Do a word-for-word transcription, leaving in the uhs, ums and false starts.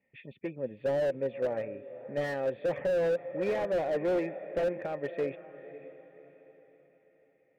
I'm speaking with Zahra Mizrahi. Now, Zahra, we have a, a really fun conversation